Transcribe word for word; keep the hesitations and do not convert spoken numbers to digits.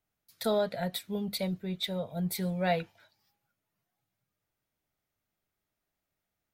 Stored at room temperature until ripe.